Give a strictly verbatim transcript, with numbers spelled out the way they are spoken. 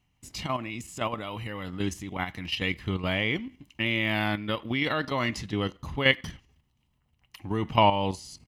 It's Tony Soto here with Lucy Wack and Shea Coulee, and we are going to do a quick RuPaul's